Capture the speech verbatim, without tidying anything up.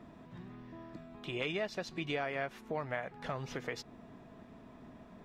The A S S P D I F format comes with a